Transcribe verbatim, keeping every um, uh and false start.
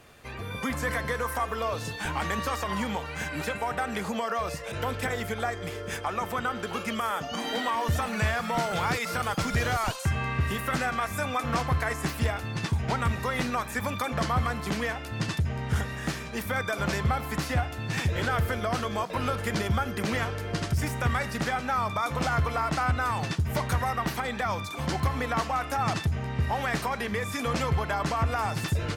We take a ghetto fabulous and enter some humor. Jump out than the humorous. Don't care if you like me. I love when I'm the boogeyman. Oh my house and Nemo. I shana kudirat. If I never sing one no I fear. When I'm going nuts, even condom man jimwea. If I don't know man fitia. And I feel on the mobile looking a man dimwea. Sister my jibia now, bagula gula now. Fuck around and find out. Who come me la what up? On my call the messing no no but I last.